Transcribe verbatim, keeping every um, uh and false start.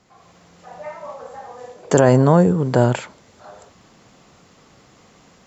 тройной удар